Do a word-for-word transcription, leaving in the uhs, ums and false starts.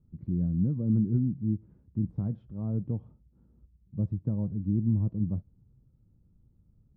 zu klären, ne? Weil man irgendwie den Zeitstrahl doch, was sich daraus ergeben hat und was